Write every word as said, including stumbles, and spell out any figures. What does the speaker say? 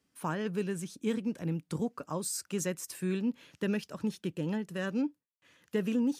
Fall will er sich irgendeinem Druck ausgesetzt fühlen, der möchte auch nicht gegängelt werden, der will nicht